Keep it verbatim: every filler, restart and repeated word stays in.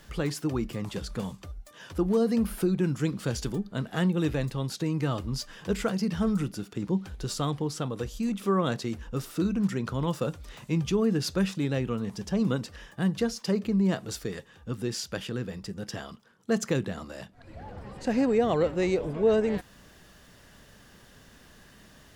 placed the weekend just gone. The Worthing Food and Drink Festival, an annual event on Stein Gardens, attracted hundreds of people to sample some of the huge variety of food and drink on offer, enjoy the specially laid-on entertainment, and just take in the atmosphere of this special event in the town. Let's go down there. So here we are at the Worthing